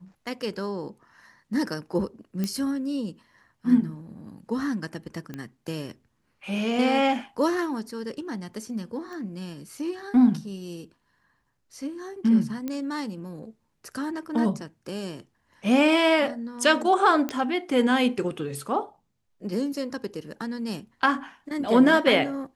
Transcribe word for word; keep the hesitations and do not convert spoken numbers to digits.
だけど、なんかこう無性にあうん。のご飯が食べたくなって、へでえ。ご飯をちょうど今ね、私ね、ご飯ね、炊飯うん。器炊飯器をうん。さんねんまえにもう使わなくなっちゃお、って、へえ。じゃああのご飯食べてないってことですか？全然食べてる。あのね、あ、おなんていうの、あ鍋。の